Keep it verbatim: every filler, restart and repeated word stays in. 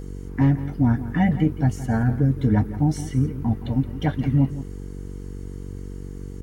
Un point indépassable de la pensée en tant qu'argument.